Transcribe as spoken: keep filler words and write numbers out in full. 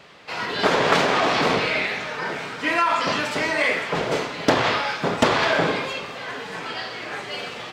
Get up and just hit it.